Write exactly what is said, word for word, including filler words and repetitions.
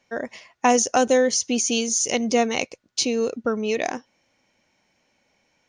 as other species endemic to Bermuda.